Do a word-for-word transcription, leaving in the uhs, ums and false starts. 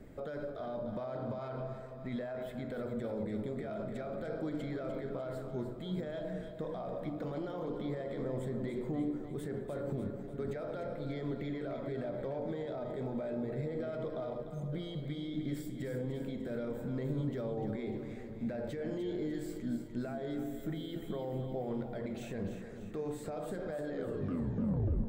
तक आप बार बार रिलैप्स की तरफ जाओगे, क्योंकि जब तक कोई चीज़ आपके पास होती है तो आपकी तमन्ना होती है कि मैं उसे देखूं, उसे परखूं। तो जब तक ये मटेरियल आपके लैपटॉप में, आपके मोबाइल में रहेगा तो आप कभी भी इस जर्नी की तरफ नहीं जाओगे। The journey is life free from porn addiction. तो सबसे पहले